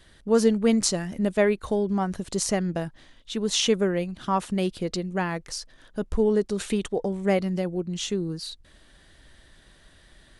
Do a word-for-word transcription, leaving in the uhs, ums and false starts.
was in winter, in the very cold month of December. She was shivering, half naked, in rags. Her poor little feet were all red in their wooden shoes.